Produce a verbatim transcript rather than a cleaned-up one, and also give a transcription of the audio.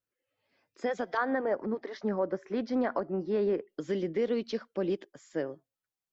Це за даними внутрішнього дослідження однієї з лідируючих політсил.